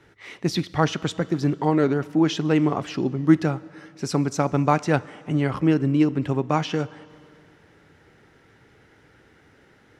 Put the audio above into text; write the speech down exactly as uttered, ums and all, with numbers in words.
This week's Parsha perspective is in honor of the Refuah Shalema of Shul ben Brita, Sason Betzal ben Batya, and Yerachmiel Daniel ben Tova Basha,